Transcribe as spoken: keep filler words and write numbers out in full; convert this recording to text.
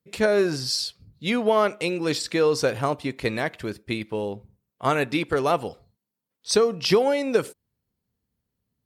Because you want English skills that help you connect with people on a deeper level. So join the